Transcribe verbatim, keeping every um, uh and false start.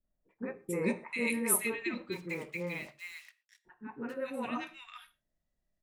グッて、エクセルで送ってきてくれて、それでもう、